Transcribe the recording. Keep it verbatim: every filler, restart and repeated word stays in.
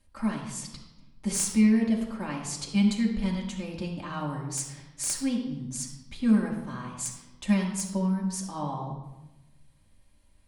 Christ, the Spirit of Christ interpenetrating ours, sweetens, purifies, transforms all.